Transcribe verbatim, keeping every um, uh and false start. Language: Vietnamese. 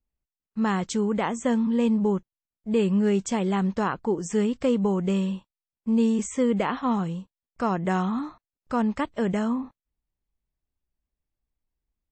Mà chú đã dâng lên bụt, để người trải làm tọa cụ dưới cây bồ đề. Ni sư đã hỏi, cỏ đó, con cắt ở đâu?